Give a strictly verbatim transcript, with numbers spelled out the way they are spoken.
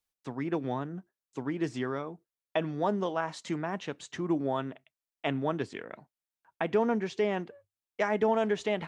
three to one, three to zero, and won the last two matchups two to one and one to zero. I don't understand. I don't understand